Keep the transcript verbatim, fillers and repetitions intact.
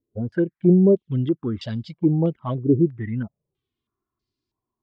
हांगासर किंमत म्हणजे पयशांची किंमत हांव गृहीत धरिना.